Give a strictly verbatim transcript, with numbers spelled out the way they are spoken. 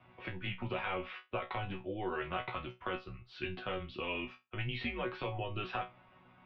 I think people that have that kind of aura and that kind of presence in terms of, I mean, you seem like someone that's had